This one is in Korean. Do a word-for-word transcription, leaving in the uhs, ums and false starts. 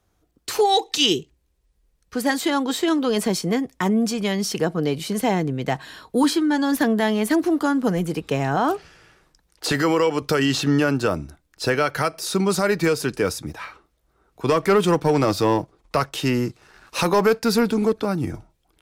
토끼. 부산 수영구 수영동에 사시는 안진현 씨가 보내주신 사연입니다. 오십만 원 상당의 상품권 보내드릴게요. 지금으로부터 이십 년 전 제가 갓 스무 살이 되었을 때였습니다. 고등학교를 졸업하고 나서 딱히 학업에 뜻을 둔 것도 아니요.